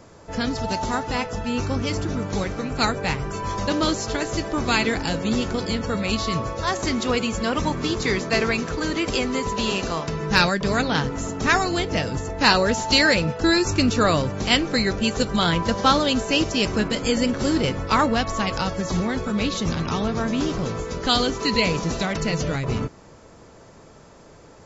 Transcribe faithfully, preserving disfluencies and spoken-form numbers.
Comes with a Carfax Vehicle History Report from Carfax, the most trusted provider of vehicle information. Plus, enjoy these notable features that are included in this vehicle: power door locks, power windows, power steering, cruise control. And for your peace of mind, the following safety equipment is included. Our website offers more information on all of our vehicles. Call us today to start test driving.